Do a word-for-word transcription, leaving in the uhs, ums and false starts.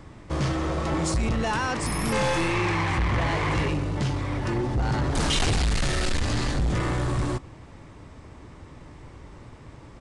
We see lots of good days that day go by.